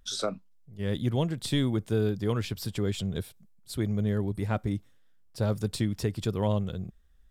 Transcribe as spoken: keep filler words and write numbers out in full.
Son. Yeah, you'd wonder too with the, the ownership situation if Sweden Veneer would be happy to have the two take each other on and